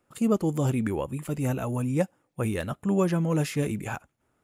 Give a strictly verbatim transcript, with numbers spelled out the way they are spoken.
خيبة الظهر بوظيفتها الأولية وهي نقل وجمع الأشياء بها.